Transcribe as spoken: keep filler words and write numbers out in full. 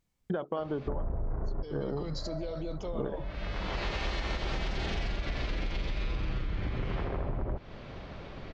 d'apprendre de toi. Eh bien, écoute, je te dis à bientôt alors. Ouais.